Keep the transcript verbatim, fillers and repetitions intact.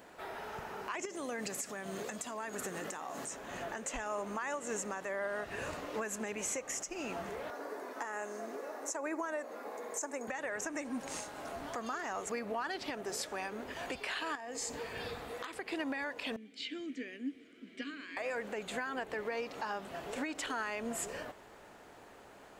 I didn't learn to swim until I was an adult, until Miles's mother was maybe sixteen. Um, so we wanted something better, something for Miles. We wanted him to swim because African American children die or they drown at the rate of three times